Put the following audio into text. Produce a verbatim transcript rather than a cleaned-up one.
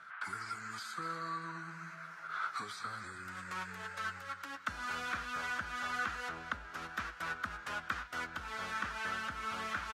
Hearing the sound of silence.